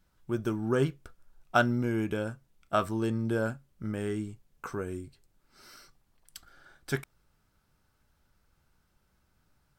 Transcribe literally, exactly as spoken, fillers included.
with the rape and murder of Linda May Craig. To